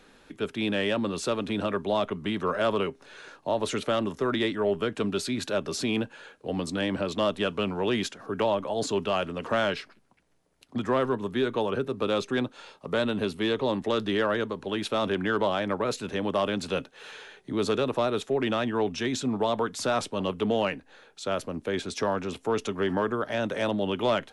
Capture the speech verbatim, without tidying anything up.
eight fifteen a m in the seventeen hundred block of Beaver Avenue. Officers found the thirty-eight-year-old victim deceased at the scene. The woman's name has not yet been released. Her dog also died in the crash. The driver of the vehicle that hit the pedestrian abandoned his vehicle and fled the area, but police found him nearby and arrested him without incident. He was identified as forty-nine-year-old Jason Robert Sassman of Des Moines. Sassman faces charges of first-degree murder and animal neglect.